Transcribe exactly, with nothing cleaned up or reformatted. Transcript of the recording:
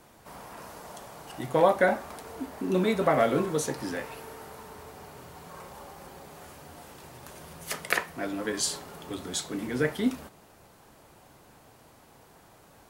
E coloca no meio do baralho, onde você quiser. Mais uma vez, os dois coringas aqui.